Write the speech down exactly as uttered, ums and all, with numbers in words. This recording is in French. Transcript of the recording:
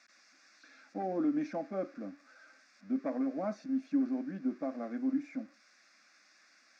Oh, le méchant peuple! De par le roi signifie aujourd'hui de par la Révolution.